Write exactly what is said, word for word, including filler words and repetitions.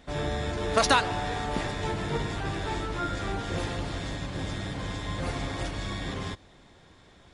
Verstanden.